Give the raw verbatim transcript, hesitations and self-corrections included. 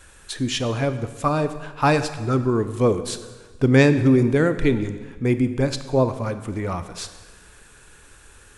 who shall have the five highest number of votes, the man who in their opinion may be best qualified for the office.